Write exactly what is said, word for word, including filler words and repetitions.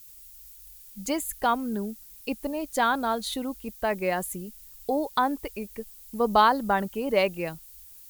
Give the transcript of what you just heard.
ਜਿਸ ਕੰਮ ਨੂੰ ਇਤਨੇ ਚਾਅ ਨਾਲ ਸ਼ੁਰੂ ਕੀਤਾ ਗਿਆ ਸੀ, ਉਹ ਅੰਤ ਇਕ ਵਬਾਲ ਬਣ ਕੇ ਰਹਿ ਗਿਆ.